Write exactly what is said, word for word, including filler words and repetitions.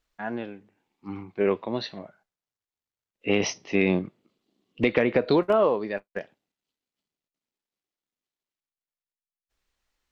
Ah, en el... mm, pero ¿cómo se llama? Este... ¿De caricatura o vida real?